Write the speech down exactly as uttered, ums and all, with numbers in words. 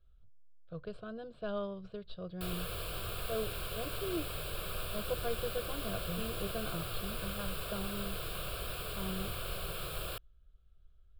focus on themselves, their children. So renting, rental prices are going up. Renting is an option. I have some um,